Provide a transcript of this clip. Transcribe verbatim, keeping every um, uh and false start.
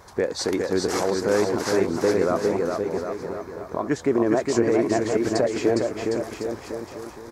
Bit of seat through the cold food, that's even bigger that one. I'm just giving him extra heat and extra protection.